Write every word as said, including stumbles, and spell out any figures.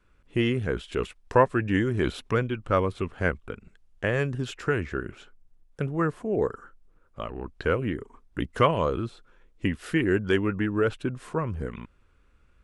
He has just proffered you his splendid palace of Hampton, and his treasures. And wherefore? I will tell you. Because he feared they would be wrested from him.